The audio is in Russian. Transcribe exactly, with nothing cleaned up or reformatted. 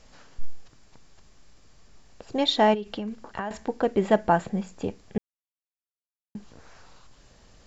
смешарики азбука безопасности